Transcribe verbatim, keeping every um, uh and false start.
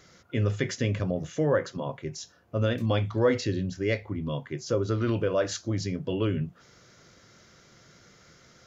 in the fixed income or the Forex markets, and then it migrated into the equity market. So it was a little bit like squeezing a balloon.